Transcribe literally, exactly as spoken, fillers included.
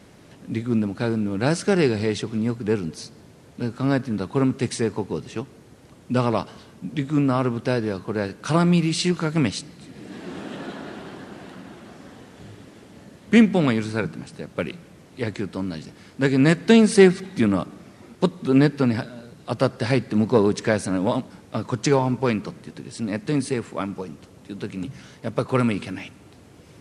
陸軍でも海軍でもライスカレーが兵食によく出るんです。だから考えてみたらこれも適正国語でしょ。だから陸軍のある部隊ではこれは辛み入り汁かけ飯ピンポンが許されてました。やっぱり野球と同じで。だけどネットインセーフっていうのはポッとネットに当たって入って向こうが打ち返さない、あこっちがワンポイントっていう時ですね。ネットインセーフワンポイントっていう時にやっぱりこれもいけない。